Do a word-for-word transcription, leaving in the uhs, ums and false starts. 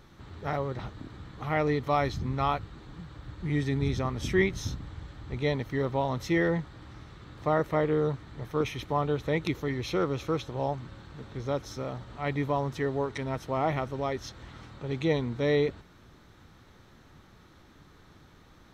I would highly advise not using these on the streets. Again, if you're a volunteer, firefighter, or first responder, thank you for your service, first of all, because that's uh, I do volunteer work, and that's why I have the lights. But again, they